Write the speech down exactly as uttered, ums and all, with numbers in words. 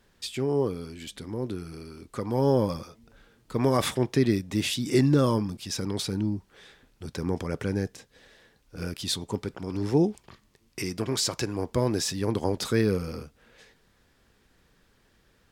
Question euh, justement de comment, euh, comment affronter les défis énormes qui s'annoncent à nous, notamment pour la planète, euh, qui sont complètement nouveaux, et donc certainement pas en essayant de rentrer... Euh,